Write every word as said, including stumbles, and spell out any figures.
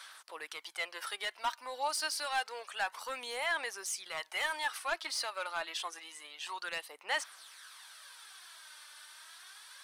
Pour le capitaine de frégate Marc Moreau, ce sera donc la première, mais aussi la dernière fois qu'il survolera les Champs-Élysées, jour de la fête nationale.